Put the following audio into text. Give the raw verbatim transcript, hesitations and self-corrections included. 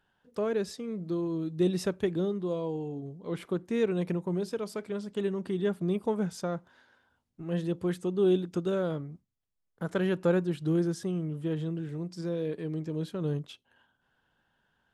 História, assim, do, dele se apegando ao, ao escoteiro, né? Que no começo era só criança que ele não queria nem conversar. Mas depois todo ele, toda a trajetória dos dois, assim, viajando juntos é, é muito emocionante.